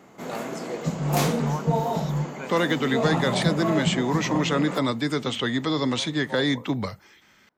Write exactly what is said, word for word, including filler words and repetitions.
Τώρα και το Λιβάη Γκαρσία δεν είμαι σίγουρος, όμως αν ήταν αντίθετα στο γήπεδο θα μας είχε καεί η τούμπα.